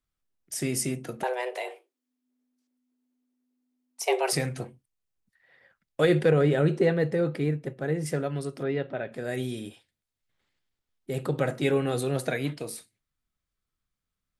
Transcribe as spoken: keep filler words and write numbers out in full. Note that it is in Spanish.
Sí, sí, totalmente. cien por ciento. Oye, pero y ahorita ya me tengo que ir. ¿Te parece si hablamos otro día para quedar y, y ahí compartir unos, unos traguitos?